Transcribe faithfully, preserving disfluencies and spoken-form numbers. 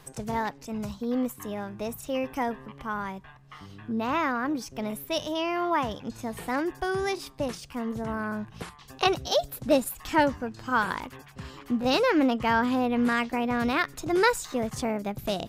developed in the hemisphere of this here copepod. Now I'm just gonna sit here and wait until some foolish fish comes along and eats this copepod. Then I'm gonna go ahead and migrate on out to the musculature of the fish.